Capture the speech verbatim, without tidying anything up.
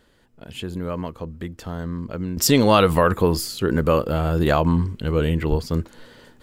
Uh, she has a new album out called Big Time. I've been seeing a lot of articles written about uh, the album and about Angel Olsen.